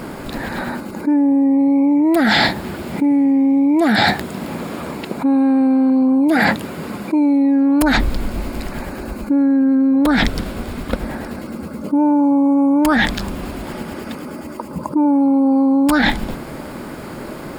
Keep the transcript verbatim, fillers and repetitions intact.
嗯呐，嗯呐，嗯呐，嗯呐，嗯呐，嗯呐，嗯呐。